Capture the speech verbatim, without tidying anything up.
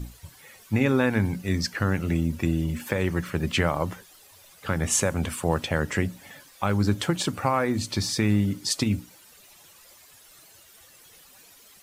Neil Lennon is currently the favourite for the job, kind of seven to four territory. I was a touch surprised to see Steve